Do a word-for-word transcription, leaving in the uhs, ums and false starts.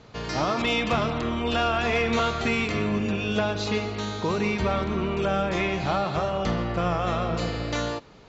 আমি বাংলায় মাতি উল্লাসে করি বাংলায় হাহাকার।